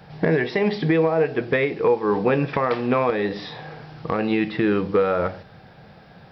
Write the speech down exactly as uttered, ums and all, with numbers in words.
Now, there seems to be a lot of debate over wind farm noise on YouTube. Uh,